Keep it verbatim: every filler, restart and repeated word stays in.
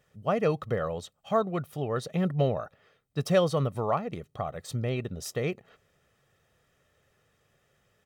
white oak barrels, hardwood floors, and more. Details on the variety of products made in the state